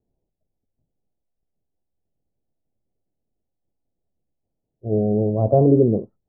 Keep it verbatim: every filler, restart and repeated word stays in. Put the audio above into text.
وهتعمل ايه بالنمر؟